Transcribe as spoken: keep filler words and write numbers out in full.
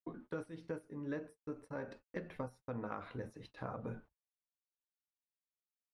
dass ich das in letzter Zeit etwas vernachlässigt habe.